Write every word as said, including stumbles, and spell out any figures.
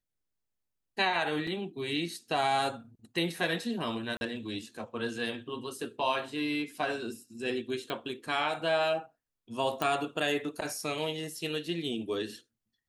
Cara, o linguista tem diferentes ramos, né, da linguística. Por exemplo, você pode fazer linguística aplicada voltado para educação e ensino de línguas.